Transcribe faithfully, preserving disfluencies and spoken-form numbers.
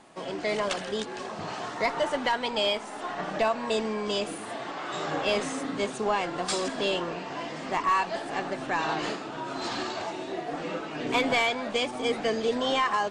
Internal oblique. Rectus abdominis, abdominis is this one, the whole thing, the abs of the frog. And then this is the linea